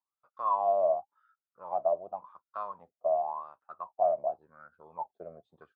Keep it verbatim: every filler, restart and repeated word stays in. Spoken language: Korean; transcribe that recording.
맞아요. 내가 나보단 가까우니까 바닷가를 맞으면서 음악 들으면 진짜